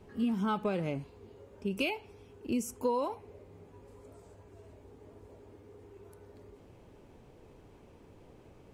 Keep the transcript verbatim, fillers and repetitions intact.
यहाँ पर है, ठीक है। इसको